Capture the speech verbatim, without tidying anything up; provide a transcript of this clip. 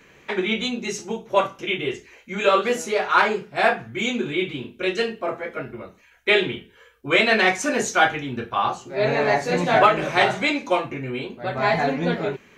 I am reading this book for three days. You will always say, I have been reading. Present perfect continuous. Tell me, when an action is started in the past, when an action started but has been continuing, but has been continuing.